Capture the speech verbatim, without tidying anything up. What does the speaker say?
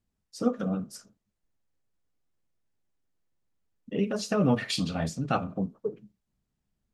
そういうわけでもあるんですか？映画自体はノンフィクションじゃないですね、多分。